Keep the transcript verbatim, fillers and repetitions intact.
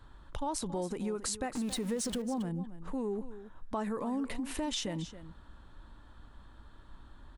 Possible that you expect me to visit a woman who, by her own confession,